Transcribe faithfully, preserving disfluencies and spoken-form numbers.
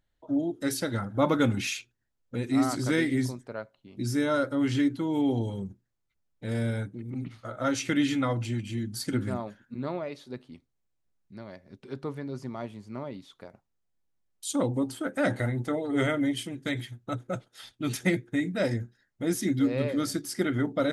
U S H, Baba Ganoush. É, Ah, Isso isso é, acabei de isso encontrar aqui. isso é, é o jeito, é, acho que original de, de descrever. Não, não é isso daqui. Não é. Eu, tô- eu tô vendo as imagens, não é isso, cara. Só, eu boto fé. É, cara, então eu realmente não tenho, não tenho nem ideia. Mas assim, do, do que você É. descreveu,